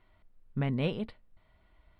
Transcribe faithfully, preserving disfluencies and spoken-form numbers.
Manat